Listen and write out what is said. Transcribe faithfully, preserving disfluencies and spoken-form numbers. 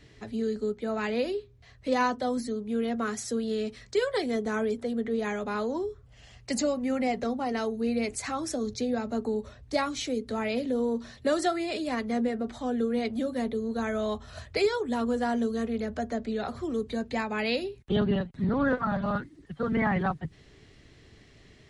အပြူကိုပြောပါတယ်။ဖျားသုံးစုမြို့ထဲမှာဆိုရင်တရုတ်နိုင်ငံသားတွေသိမတွေ့ရတော့ပါဘူး။တချို့မြို့နဲ့သုံးမိုင်လောက်ဝေးတဲ့ချောင်းစုံကျေးရွာဘက်ကိုပြောင်းရွှေ့သွားတယ်လို့လုံခြုံရေးအရာနာမည်မဖော်လိုတဲ့မြို့ကန်တူကတော့တရုတ်လောင်ကစားလုပ်ငန်းတွေနဲ့ပတ်သက်ပြီးတော့အခုလိုပြောပြပါတယ်။တရုတ်ကမြို့ထဲမှာတော့တချို့နေရာတွေလောက်